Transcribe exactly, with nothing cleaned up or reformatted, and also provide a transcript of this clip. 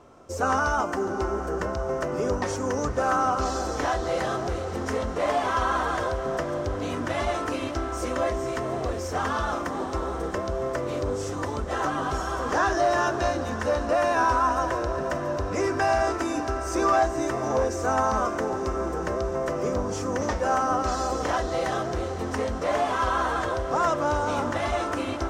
Sababu ni ushuhuda, yale amenitendea ni mengi, siwezi kuhesabu. Ni ushuhuda, yale amenitendea ni mengi, siwezi kuhesabu. Ni ushuhuda, yale amenitendea Baba ni mengi.